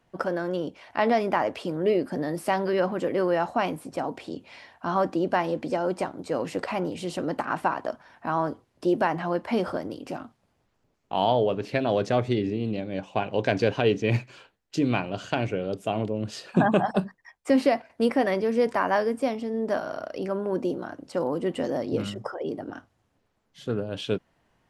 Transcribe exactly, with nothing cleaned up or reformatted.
可能你按照你打的频率，可能三个月或者六个月换一次胶皮，然后底板也比较有讲究，是看你是什么打法的，然后底板它会配合你这样。哦，我的天呐，我胶皮已经一年没换了，我感觉它已经浸满了汗水和脏的东西。就是你可能就是达到一个健身的一个目的嘛，就我就觉得也是嗯，可以的嘛。是的，是的。